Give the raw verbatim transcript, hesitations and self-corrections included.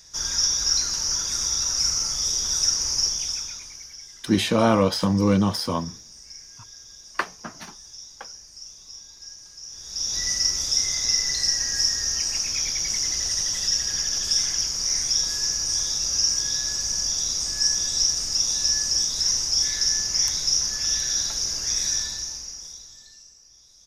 Dwi isio aros am ddwy noson.